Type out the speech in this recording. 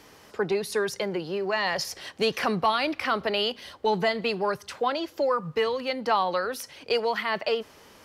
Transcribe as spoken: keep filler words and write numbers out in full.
producers in the U S The combined company will then be worth twenty-four billion dollars. It will have a